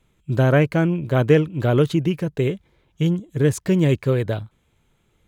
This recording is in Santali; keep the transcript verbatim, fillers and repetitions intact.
ᱫᱟᱨᱟᱭᱠᱟᱱ ᱜᱟᱫᱮᱞ ᱜᱟᱞᱚᱪ ᱤᱫᱤ ᱠᱟᱛᱮ ᱤᱧ ᱨᱟᱹᱥᱠᱟᱹᱧ ᱟᱹᱭᱠᱟᱹᱣ ᱮᱫᱟ ᱾